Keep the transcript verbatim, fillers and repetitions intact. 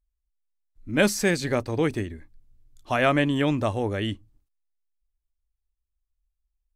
メッセージが届いている。早めに読んだ方がいい。